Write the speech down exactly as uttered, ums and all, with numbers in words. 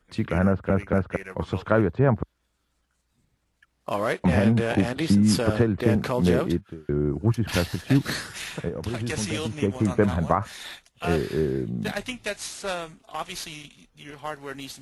artikler, han har skrevet, skrevet, skrevet, og så skrev jeg til ham, All right, and uh, Andy, since uh, Dan called you out. Et øh, russisk perspektiv, øh, og på det tidspunkt ikke helt, hvem han var. Uh, uh, I think that's um, obviously your hardware needs to